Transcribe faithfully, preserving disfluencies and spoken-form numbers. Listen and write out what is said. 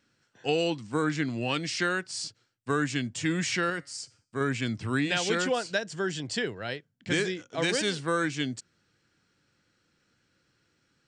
old version one shirts, version two shirts, version three. Now, shirts. Which one? That's version two, right? Because this, this is version. T-